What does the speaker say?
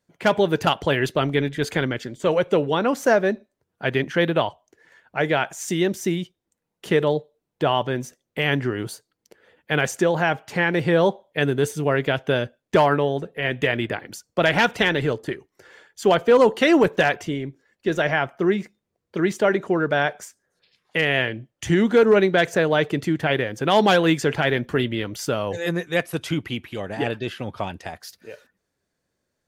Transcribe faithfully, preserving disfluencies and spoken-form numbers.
a couple of the top players, but I'm going to just kind of mention. So at the one oh seven, I didn't trade at all. I got C M C, Kittle, Dobbins, Andrews, and I still have Tannehill. And then this is where I got the Darnold and Danny Dimes, but I have Tannehill too. So I feel okay with that team because I have three, three starting quarterbacks and two good running backs I like and two tight ends. And all my leagues are tight end premium. So and that's the two P P R to yeah. add additional context. Yeah.